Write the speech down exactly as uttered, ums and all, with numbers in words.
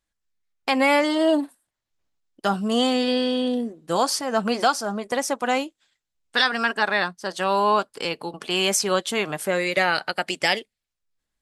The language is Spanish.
En el dos mil doce, dos mil doce, dos mil trece, por ahí, fue la primera carrera. O sea, yo eh, cumplí dieciocho y me fui a vivir a, a Capital.